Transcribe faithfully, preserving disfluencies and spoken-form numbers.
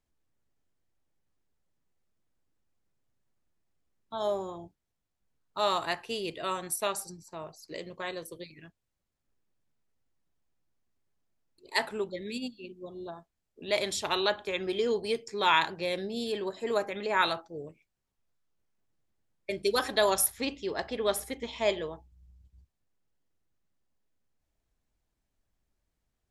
اه. اه اكيد، اه نصاص نصاص لانه عيلة صغيرة. اكله جميل والله. لا ان شاء الله بتعمليه وبيطلع جميل وحلو، هتعمليه على طول. انت واخدة وصفتي واكيد وصفتي حلوة.